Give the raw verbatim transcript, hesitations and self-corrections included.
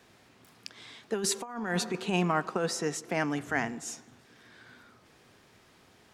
Those farmers became our closest family friends.